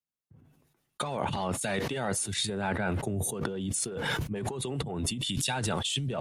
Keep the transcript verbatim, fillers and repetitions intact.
高尔号在第二次世界大战共获得一次美国总统集体嘉奖勋表